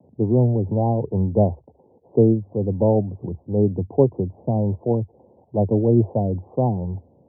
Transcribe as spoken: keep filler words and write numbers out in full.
The room was now in dust, save for the bulbs which made the portraits shine forth like a wayside shrine.